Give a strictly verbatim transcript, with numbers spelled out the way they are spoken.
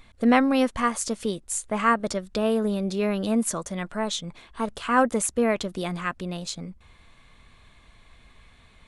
The memory of past defeats, the habit of daily enduring insult and oppression, had cowed the spirit of the unhappy nation.